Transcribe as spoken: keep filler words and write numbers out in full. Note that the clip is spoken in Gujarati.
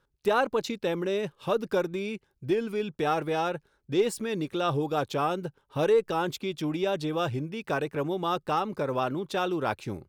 ત્યારપછી તેમણે હદ કર દી, દિલ વિલ પ્યાર વ્યાર, દેસ મેં નિકલા હોગા ચાંદ, હરે કાંચ કી ચૂડિયાં જેવા હિન્દી કાર્યક્રમોમાં કામ કરવાનું ચાલુ રાખ્યું.